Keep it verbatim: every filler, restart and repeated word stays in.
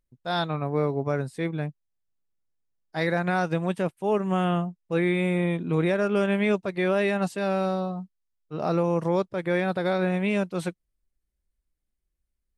Tano no puede ocupar en Zipline. Hay granadas de muchas formas. Podéis lurear a los enemigos para que vayan hacia a los robots para que vayan a atacar al enemigo. Entonces,